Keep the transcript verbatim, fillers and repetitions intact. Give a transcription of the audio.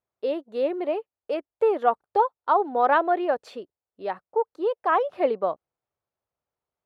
ଏ ଗେମ୍‌ରେ ଏତେ ରକ୍ତ ଆଉ ମରାମରି ଅଛି, ୟାକୁ କିଏ କାଇଁ ଖେଳିବ?